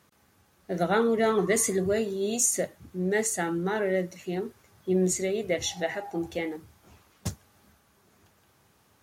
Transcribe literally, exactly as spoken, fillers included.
Dɣa ula d aselway-is Mass Ɛemmar Rabḥi yemmeslay-d ɣef ccbaḥa n umkan-a.